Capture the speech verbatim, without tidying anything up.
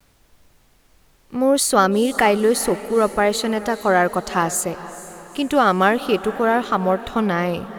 মোৰ স্বামীৰ কাইলৈ চকুৰ অপাৰেশ্যন এটা কৰাৰ কথা আছে কিন্তু আমাৰ সেইটো কৰাৰ সামৰ্থ্য নাই।